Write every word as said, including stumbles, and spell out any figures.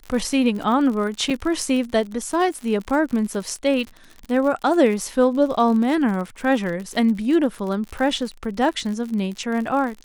Proceeding onward, she perceived that besides the apartments of state, there were others filled with all manner of treasures, and beautiful and precious productions of nature and art.